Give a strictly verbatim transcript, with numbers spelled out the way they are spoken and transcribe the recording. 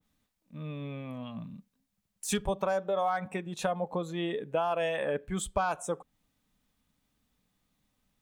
mh, si potrebbero anche, diciamo così, dare eh, più spazio